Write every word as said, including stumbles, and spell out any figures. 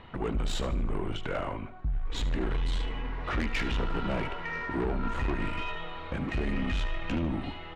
When the sun goes down, spirits, creatures of the night roam free, and things do